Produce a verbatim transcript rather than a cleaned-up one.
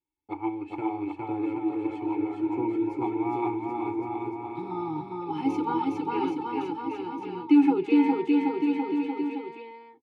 然后像大家比较喜欢的是捉迷藏啊。哦，我还喜欢，还喜欢，还喜欢，还喜欢，还喜欢丢手绢，手绢，手绢，手绢。